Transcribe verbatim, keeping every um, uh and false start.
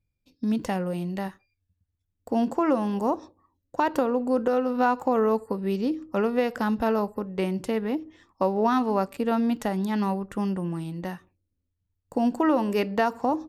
mita lwenda. Ku nkulungo kwata oluguudo oluvaako olwokubiri oluva e Kampala okudda Entebbe obuwanvu bwa kilomita nnya n'obutundu mwenda. Ku nkulungo eddako